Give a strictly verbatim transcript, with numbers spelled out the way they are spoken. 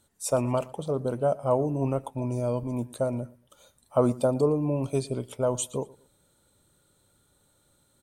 San Marcos alberga aún una comunidad dominicana, habitando los monjes el claustro.